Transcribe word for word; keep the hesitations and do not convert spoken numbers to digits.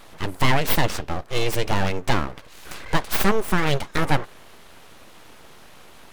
a very sociable, easygoing dog. But some find other